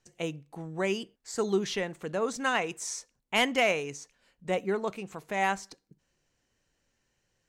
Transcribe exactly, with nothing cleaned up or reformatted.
a great solution for those nights and days that you're looking for fast